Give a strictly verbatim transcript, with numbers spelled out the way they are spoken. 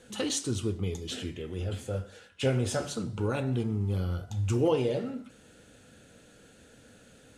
Tasters with me in the studio. We have uh, Jeremy Sampson, branding uh, doyen.